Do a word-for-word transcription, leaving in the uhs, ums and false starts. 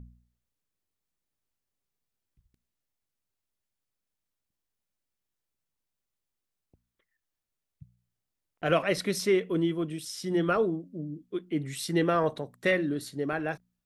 Alors, est-ce que c'est au niveau du cinéma ou, ou et du cinéma en tant que tel, le cinéma, là,